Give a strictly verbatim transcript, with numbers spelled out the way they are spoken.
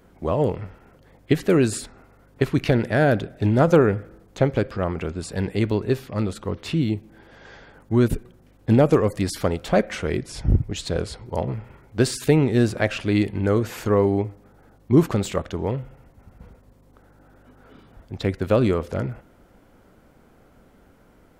Well, if there is, if we can add another template parameter, this enable if underscore t, with another of these funny type traits, which says, well, this thing is actually no throw move constructible, and take the value of that.